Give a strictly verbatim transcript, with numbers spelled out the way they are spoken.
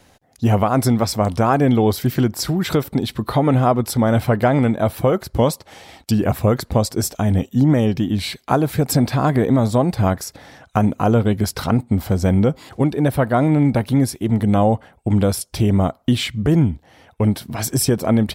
Ja, Wahnsinn, was war da denn los? Wie viele Zuschriften ich bekommen habe zu meiner vergangenen Erfolgspost. Die Erfolgspost ist eine E-Mail, die ich alle vierzehn Tage immer sonntags an alle Registranten versende. Und in der vergangenen, da ging es eben genau um das Thema Ich bin. Und was ist jetzt an dem